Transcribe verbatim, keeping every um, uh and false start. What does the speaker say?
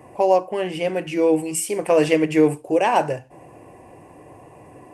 coloca uma gema de ovo em cima, aquela gema de ovo curada.